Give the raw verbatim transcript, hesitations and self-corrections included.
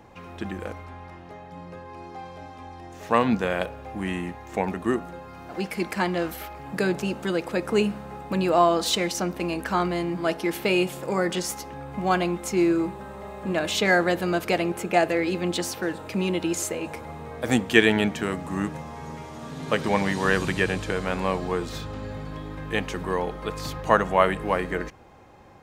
to do that. From that, we formed a group. We could kind of go deep really quickly when you all share something in common, like your faith, or just wanting to, you know, share a rhythm of getting together, even just for community's sake. I think getting into a group like the one we were able to get into at Menlo was integral. That's part of why we, why you go to church.